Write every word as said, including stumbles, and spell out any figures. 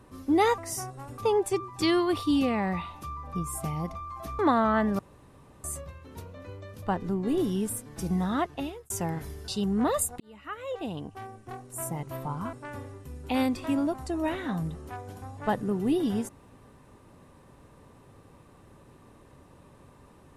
Nothing to do here, he said. Come on, Louise. But Louise did not answer. She must be hiding, said Fox. And he looked around, but Louise